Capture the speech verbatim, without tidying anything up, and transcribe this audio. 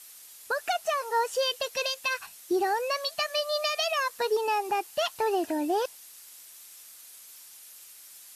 モカちゃんが教えてくれたいろんな見た目になれるアプリなんだって。どれどれ？